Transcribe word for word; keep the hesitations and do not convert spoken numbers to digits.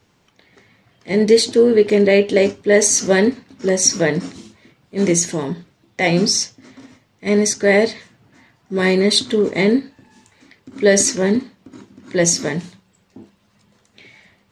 And this two we can write like plus one plus one in this form times n square minus two n plus one plus one.